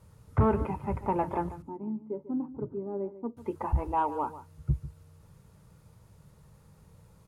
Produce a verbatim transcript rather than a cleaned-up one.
Porque afecta a la transparencia, son las propiedades ópticas del agua.